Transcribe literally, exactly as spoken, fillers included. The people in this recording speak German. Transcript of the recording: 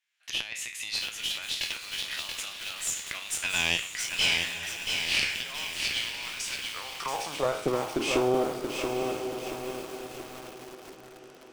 der Scheiße war. Also Schwester, da kommst du nicht alles andere als ganz allein. Ja, es ist schon. Schlechter Wetter schon.